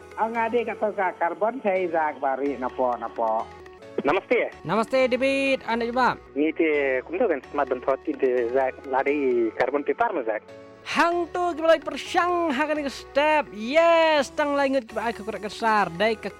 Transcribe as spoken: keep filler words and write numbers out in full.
Angade kata karbon saya jak bari napo napo. Namaste. Namaste David. Anda jawab. Ni te kumdo kan smart benthoti de jak lari karbon paper ma jak. Hang tu kita persyang hakan ke step. Yes, tang langut kita ke korek kesar dai ke